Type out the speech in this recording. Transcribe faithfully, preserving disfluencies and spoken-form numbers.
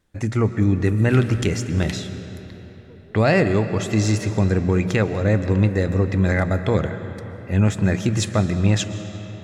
τιτλοποιούνται μελλοντικές τιμές. Το αέριο κοστίζει στη χονδρεμπορική αγορά εβδομήντα ευρώ τη μεγαβατόρα, ενώ στην αρχή της πανδημίας